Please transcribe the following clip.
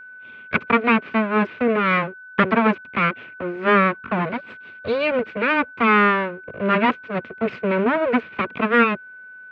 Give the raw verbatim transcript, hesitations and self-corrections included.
отправлять его сына подростка в колледж и начинает навязывать эту свою молодость, открывает